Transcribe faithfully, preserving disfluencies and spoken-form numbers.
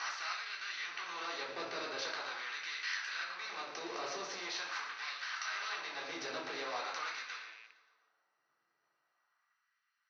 ಸಾವಿರದ ಎಂಟುನೂರ ಎಪ್ಪತ್ತರ ದಶಕದ ವೇಳೆಗೆ ರಗ್ಬಿ ಮತ್ತು ಅಸೋಸಿಯೇಷನ್ ಫುಟ್ಬಾಲ್ ಐರ್ಲೆಂಡಿನಲ್ಲಿ ಜನಪ್ರಿಯವಾಗತೊಡಗಿದ್ದವು.